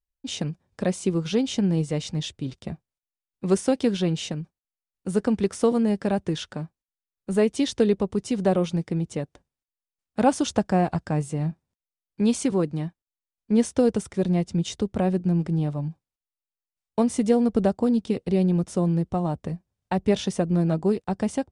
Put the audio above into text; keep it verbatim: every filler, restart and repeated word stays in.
женщин, красивых женщин на изящной шпильке. Высоких женщин. Закомплексованная коротышка. Зайти, что ли, по пути в дорожный комитет. Раз уж такая оказия. Не сегодня. Не стоит осквернять мечту праведным гневом. Он сидел на подоконнике реанимационной палаты, опершись одной ногой о косяк